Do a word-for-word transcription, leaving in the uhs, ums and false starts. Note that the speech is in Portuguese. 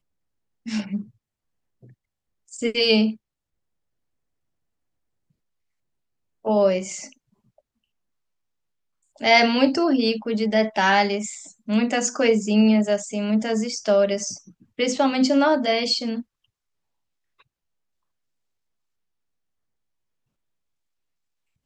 Sí, pois. É muito rico de detalhes, muitas coisinhas assim, muitas histórias, principalmente o Nordeste, né?